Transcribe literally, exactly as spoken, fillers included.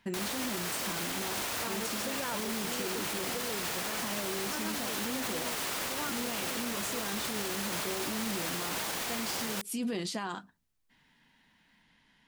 肯定是很强的，尤其是在欧美这一边，还有尤其在英国，因为英国虽然是有很多英语嘛，但是基本上